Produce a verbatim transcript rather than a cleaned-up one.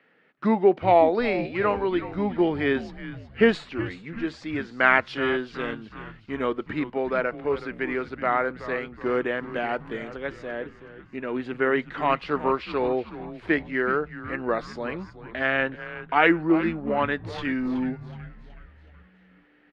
Google Paulie, you don't really Google his history. You just see his matches and, you know, the people that have posted videos about him saying good and bad things. Like I said, you know, he's a very controversial figure in wrestling. And I really wanted to